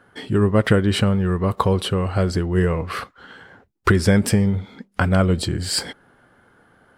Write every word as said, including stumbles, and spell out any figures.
Yoruba tradition, Yoruba culture has a way of presenting analogies